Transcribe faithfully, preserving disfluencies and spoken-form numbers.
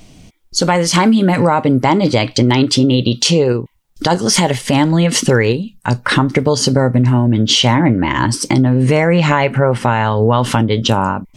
So by the time he met Robin Benedict in nineteen eighty-two, Douglas had a family of three, a comfortable suburban home in Sharon, Mass, and a very high-profile, well-funded job.